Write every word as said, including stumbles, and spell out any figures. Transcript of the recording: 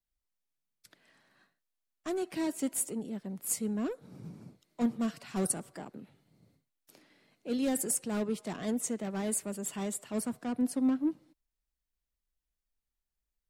Annika sitzt in ihrem Zimmer und macht Hausaufgaben. Elias ist, glaube ich, der Einzige, der weiß, was es heißt, Hausaufgaben zu machen.